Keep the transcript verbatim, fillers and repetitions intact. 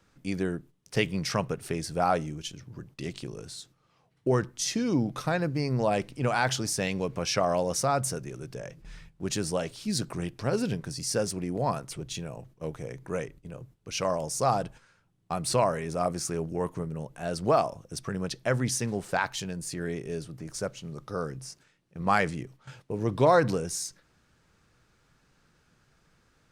either taking Trump at face value, which is ridiculous, or two, kind of being like, you know, actually saying what Bashar al-Assad said the other day, which is like, he's a great president because he says what he wants, which, you know, okay, great. You know, Bashar al-Assad, I'm sorry, is obviously a war criminal as well, as pretty much every single faction in Syria is, with the exception of the Kurds, in my view. But regardless,